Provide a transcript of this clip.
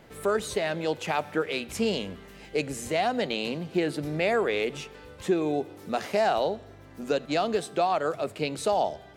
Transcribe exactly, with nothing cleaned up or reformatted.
First Samuel chapter eighteen, examining his marriage to Michal, the youngest daughter of King Saul.